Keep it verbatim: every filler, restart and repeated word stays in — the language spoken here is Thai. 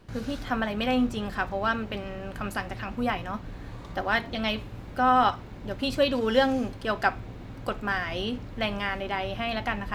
คือพี่ทำอะไรไม่ได้จริงๆค่ะเพราะว่ามันเป็นคำสั่งจากทางผู้ใหญ่เนาะแต่ว่ายังไงก็เดี๋ยวพี่ช่วยดูเรื่องเกี่ยวกับกฎหมายแรงงานใดๆให้แล้วกันนะคะ